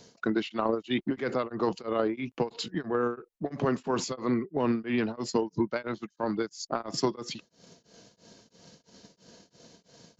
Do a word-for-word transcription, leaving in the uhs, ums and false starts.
conditionality, you get that on gov dot I E. But you know, we're one point four seven one million households will benefit from this. Uh, so that's